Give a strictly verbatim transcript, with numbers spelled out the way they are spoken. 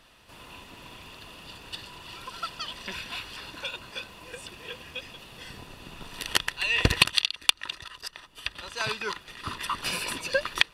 Allez, lancez à vidéo.